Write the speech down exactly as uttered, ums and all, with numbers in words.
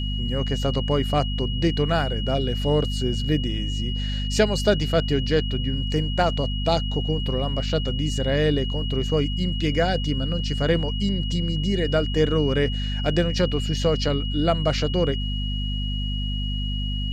che è stato poi fatto detonare dalle forze svedesi, siamo stati fatti oggetto di un tentato attacco contro l'ambasciata di Israele e contro i suoi impiegati, ma non ci faremo intimidire dal terrore, ha denunciato sui social l'ambasciatore